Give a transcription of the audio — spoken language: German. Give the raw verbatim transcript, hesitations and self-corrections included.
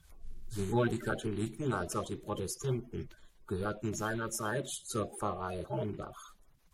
Sowohl die Katholiken als auch die Protestanten gehörten seinerzeit zur Pfarrei Hornbach.